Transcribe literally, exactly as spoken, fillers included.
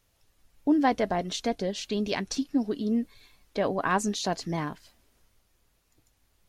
Unweit der beiden Städte stehen die antiken Ruinen der Oasenstadt Merv.